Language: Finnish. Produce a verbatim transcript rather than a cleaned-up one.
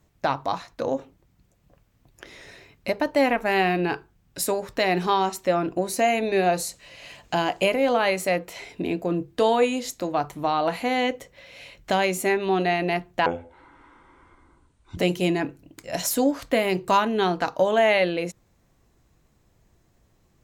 tapahtuu. Epäterveen suhteen haaste on usein myös äh, erilaiset niin kuin toistuvat valheet tai semmoinen, että jotenkin suhteen kannalta oleellista